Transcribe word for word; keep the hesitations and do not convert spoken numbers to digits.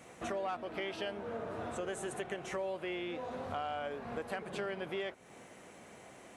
Control application. So this is to control the, uh, the temperature in the vehicle.